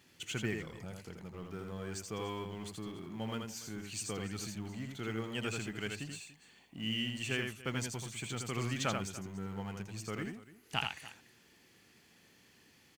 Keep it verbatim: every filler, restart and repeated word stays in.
przebiegał. Tak, tak naprawdę no, jest to po prostu moment w historii dosyć długi, którego nie da się wykreślić i dzisiaj w pewien sposób się często rozliczamy z tym momentem historii. Tak.